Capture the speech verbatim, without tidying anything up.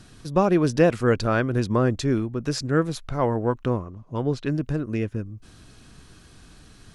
His body was dead for a time, and his mind too, but this nervous power worked on, almost independently of him.